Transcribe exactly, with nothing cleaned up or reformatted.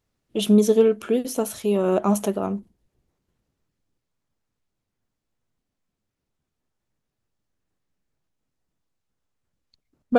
Je miserais le plus, ça serait euh, Instagram. Bah,